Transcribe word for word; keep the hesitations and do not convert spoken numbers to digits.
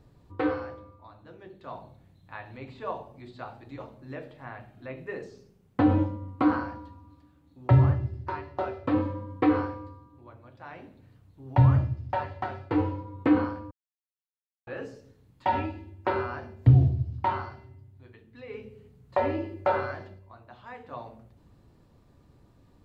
and on the mid-tom. And make sure you start with your left hand like this. And one and a two. And one more time. One and a two. And this three and four. And we will play three and on the high tom.